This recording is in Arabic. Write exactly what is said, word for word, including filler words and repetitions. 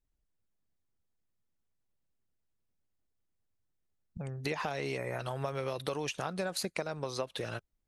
دي حقيقة، يعني هما ما بيقدروش، عندي نفس الكلام بالظبط يعني.